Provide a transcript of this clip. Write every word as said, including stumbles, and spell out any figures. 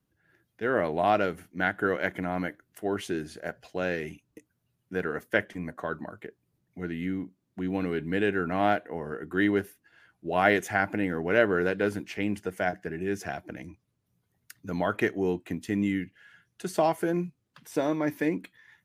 there are a lot of macroeconomic forces at play that are affecting the card market, whether you we want to admit it or not, or agree with why it's happening or whatever. That doesn't change the fact that it is happening. The market will continue to soften some, I think,